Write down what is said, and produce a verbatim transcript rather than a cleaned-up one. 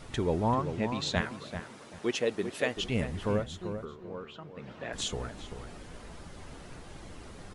to a long, heavy sound, which had been fetched in for a scooper or something of that sort.